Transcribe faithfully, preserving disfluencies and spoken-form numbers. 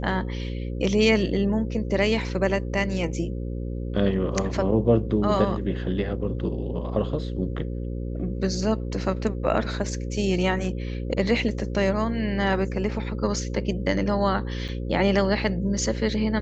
آه اللي هي اللي ممكن تريح في بلد تانية دي. ايوه اه، ف فهو برضو ده اللي اه بيخليها برضو ارخص ممكن. بالظبط، فبتبقى أرخص كتير يعني. رحلة الطيران بتكلفه حاجة بسيطة جدا، اللي هو يعني لو واحد مسافر هنا